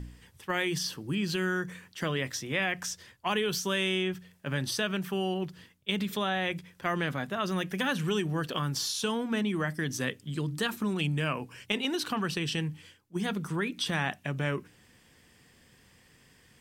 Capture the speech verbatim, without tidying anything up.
Thrice, Weezer, Charlie X C X, Audioslave, Avenged Sevenfold, Anti-Flag, Powerman five thousand. Like, the guy's really worked on so many records that you'll definitely know. And in this conversation, we have a great chat about